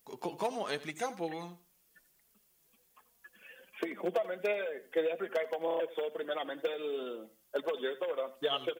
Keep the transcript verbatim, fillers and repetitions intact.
¿Cómo? Explica un poco. Sí, justamente quería explicar cómo empezó primeramente el, el proyecto, ¿verdad? Ya hace